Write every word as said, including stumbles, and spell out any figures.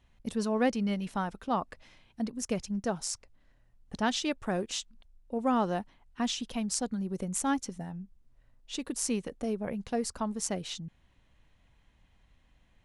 It was already nearly five o'clock, and it was getting dusk. But as she approached, or rather, as she came suddenly within sight of them, she could see that they were in close conversation.